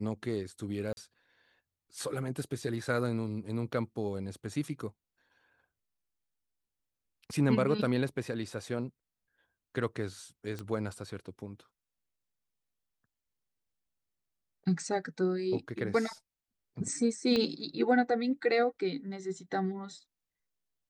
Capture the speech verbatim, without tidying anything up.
no que estuvieras solamente especializado en un, en un campo en específico. Sin embargo, Ujú. también la especialización creo que es, es buena hasta cierto punto. Exacto. ¿O Y, qué y bueno, crees? Ujú. sí, sí. Y, y bueno, también creo que necesitamos